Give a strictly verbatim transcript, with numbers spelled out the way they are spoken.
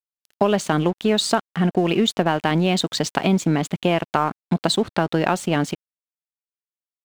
Ollessaan lukiossa hän kuuli ystävältään Jeesuksesta ensimmäistä kertaa, mutta suhtautui asiaan